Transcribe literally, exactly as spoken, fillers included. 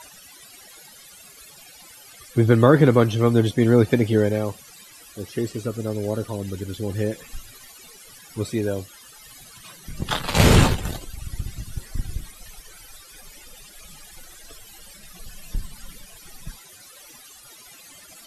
We've been marking a bunch of them, they're just being really finicky right now. They're chasing us up and down the water column, but they just won't hit. We'll see though.